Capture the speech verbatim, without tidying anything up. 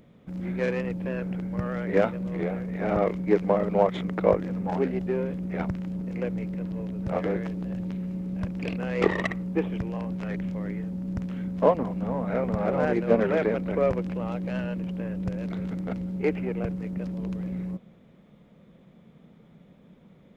You got any time tomorrow? Yeah, yeah, yeah. I'll get Marvin Watson to call you in the morning. Will you do it? Yeah. And let me come over there. I'll do it. And, uh, tonight, this is a long night for you. Oh, no, no. I don't know. I don't well, eat I dinner at eleven or twelve o'clock. I understand that. If you'd let me come over.